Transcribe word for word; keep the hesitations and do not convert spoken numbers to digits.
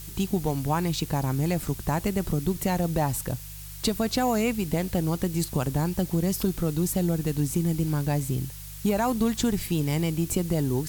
tii cu bomboane și caramele fructate de producție arăbească, ce făcea o evidentă notă discordantă cu restul produselor de duzină din magazin. Erau dulciuri fine, în ediție de lux,